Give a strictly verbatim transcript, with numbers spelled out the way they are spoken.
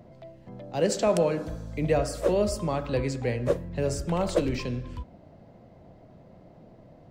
Arista Vault, India's first smart luggage brand, has a smart solution